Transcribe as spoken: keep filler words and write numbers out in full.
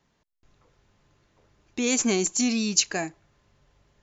песня истеричка